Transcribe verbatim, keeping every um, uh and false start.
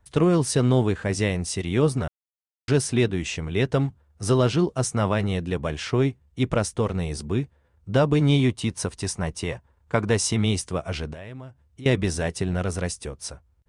Строился новый хозяин серьезно, уже следующим летом заложил основание для большой и просторной избы, дабы не ютиться в тесноте, когда семейство ожидаемо и обязательно разрастется.